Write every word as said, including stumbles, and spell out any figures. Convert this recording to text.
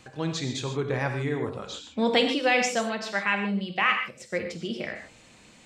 Lindsay, it's so good to have you here with us. Well, thank you guys so much for having me back. It's great to be here.